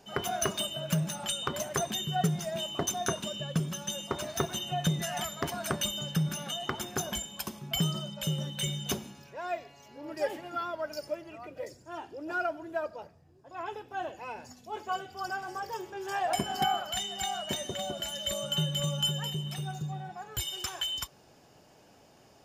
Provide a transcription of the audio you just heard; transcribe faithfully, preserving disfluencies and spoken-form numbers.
உன்னால முடிஞ்சாப்பா ஒரு காலை போனால மதன் பிள்ளை